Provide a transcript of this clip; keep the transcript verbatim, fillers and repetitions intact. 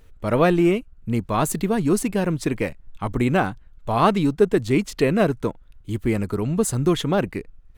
பரவாயில்லயே, நீ பாசிட்டிவா யோசிக்க ஆரம்பிச்சிருக்க, அப்படின்னா பாதி யுத்தத்த ஜெயிச்சிட்டேன்னு அர்த்தம். இப்ப எனக்கு ரொம்ப சந்தோஷமா இருக்கு.